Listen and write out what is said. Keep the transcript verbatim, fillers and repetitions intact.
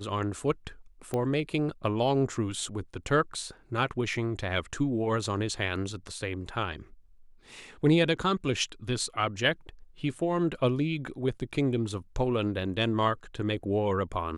on foot for making a long truce with the Turks, not wishing to have two wars on his hands at the same time. When he had accomplished this object, he formed a league with the kingdoms of Poland and Denmark to make war upon